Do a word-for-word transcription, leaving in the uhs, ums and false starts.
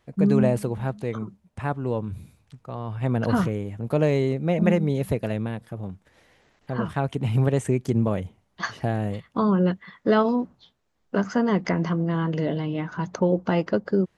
ก็อืดูแลสุขภาพมตัวเองภาพรวมก็ให้มันโอเคค่ะมันก็เลยไม่ไม่ได้มีเอฟอืมเฟกต์อะไรมากครับผมทำกับข้าวค่ะกินเองไม่ได้ซื้อกินบ่อยใช่อ๋อแล้วแล้วลักษณะการทำงานหรืออะไรอะค่ะโทรไปก็คือ